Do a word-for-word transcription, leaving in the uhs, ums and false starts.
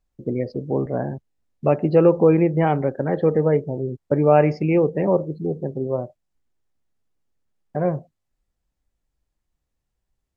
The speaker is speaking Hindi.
के लिए ऐसे बोल रहा है। बाकी चलो कोई नहीं, ध्यान रखना है छोटे भाई का भी। परिवार इसलिए होते हैं, और किस लिए होते हैं परिवार, है ना।